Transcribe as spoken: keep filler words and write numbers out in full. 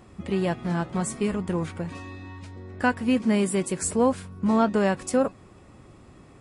приятную атмосферу дружбы. Как видно из этих слов, молодой актер